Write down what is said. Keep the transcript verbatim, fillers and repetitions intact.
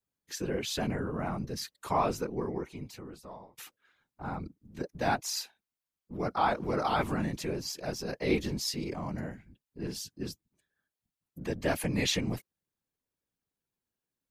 that are centered around this cause that we're working to resolve. Um, th- that's what I what I've run into as as an agency owner is is the definition with